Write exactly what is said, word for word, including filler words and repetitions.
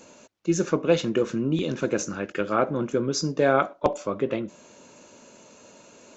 Diese Verbrechen dürfen nie in Vergessenheit geraten, und wir müssen der Opfer gedenken.